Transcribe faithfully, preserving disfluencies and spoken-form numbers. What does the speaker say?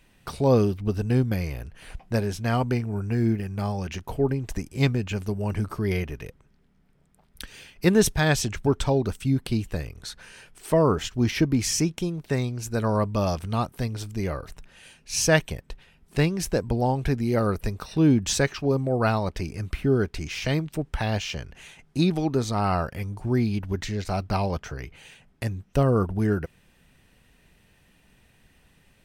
clothed with a new man that is now being renewed in knowledge according to the image of the one who created it. In this passage, we're told a few key things. First, we should be seeking things that are above, not things of the earth. Second, things that belong to the earth include sexual immorality, impurity, shameful passion, evil desire, and greed, which is idolatry. And third, we're to